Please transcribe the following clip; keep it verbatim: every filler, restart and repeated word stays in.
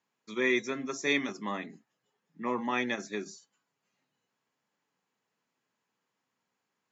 His way isn't the same as mine, nor mine as his.